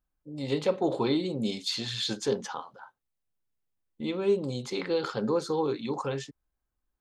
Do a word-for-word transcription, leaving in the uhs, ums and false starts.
你人家不回应你其实是正常的。因为你这个很多时候有可能是